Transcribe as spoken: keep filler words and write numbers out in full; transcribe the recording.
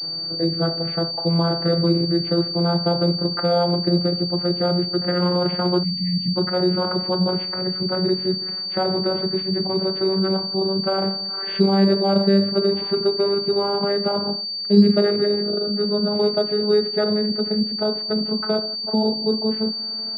Exact așa cum ar trebui, deci eu spun asta pentru că am întâlnit tipul specialist pe care l-au așa văzut clienții pe care joacă fotbal și care sunt agresivi și ar putea să câștige contra celor nevoluntari. Și mai departe, vedeți ce se întâmplă în ultima etapă. Indiferent de zona mult, acel băieți chiar merită felicitați pentru că cu urcușul